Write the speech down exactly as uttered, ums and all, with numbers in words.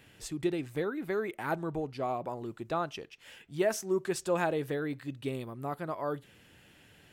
who did a very, very admirable job on Luka Doncic. Yes, Luka still had a very good game. I'm not going to argue